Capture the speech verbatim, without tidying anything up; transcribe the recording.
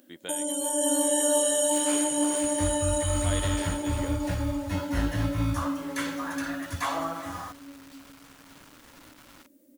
thing, and then tight end, and then you go.